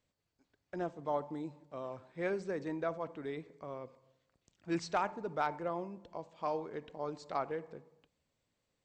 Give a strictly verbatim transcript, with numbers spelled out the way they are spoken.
enough about me. Uh, here's the agenda for today. Uh, we'll start with the background of how it all started, that